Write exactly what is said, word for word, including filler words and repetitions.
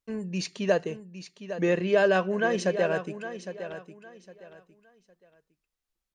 dizkidate, berria laguna izateagatik.